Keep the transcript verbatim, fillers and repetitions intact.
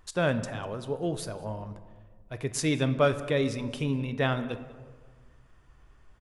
stern towers were also armed. I could see them both gazing keenly down at the